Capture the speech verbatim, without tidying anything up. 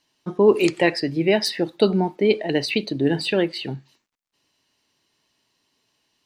Impôts et taxes diverses furent augmentés à la suite de l'insurrection.